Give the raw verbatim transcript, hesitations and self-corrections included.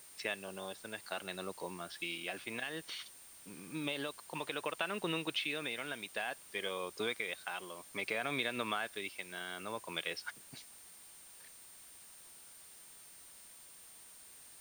decía, no, no, esto no es carne, no lo comas. Y al final, me lo, como que lo cortaron con un cuchillo, me dieron la mitad, pero tuve que dejarlo. Me quedaron mirando mal, pero dije, nah, no voy a comer eso.